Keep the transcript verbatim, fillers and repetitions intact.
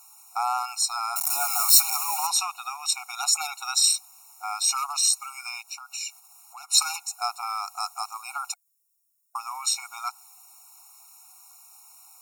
And uh, then I'll say hello also to those who will be listening to this uh, service through the church website at a, at, at a later time, for those who will be listening.